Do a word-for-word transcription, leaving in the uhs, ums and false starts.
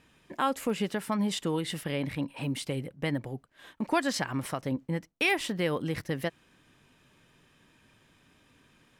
oud-voorzitter van historische vereniging Heemstede-Bennebroek. Een korte samenvatting. In het eerste deel ligt de wet...